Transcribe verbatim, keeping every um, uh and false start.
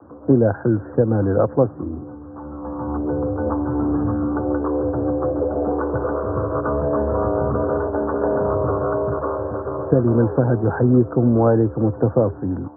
إلى حلف شمال الأطلسي. سليم الفهد يحييكم وإليكم التفاصيل.